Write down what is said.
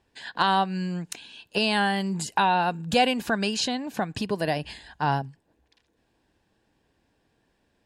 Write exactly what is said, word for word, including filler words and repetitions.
um, and uh, get information from people that I uh,